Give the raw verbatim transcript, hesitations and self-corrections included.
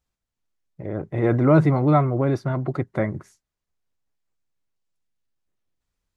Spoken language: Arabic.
هي هي دلوقتي موجودة على الموبايل، اسمها بوكيت تانكس.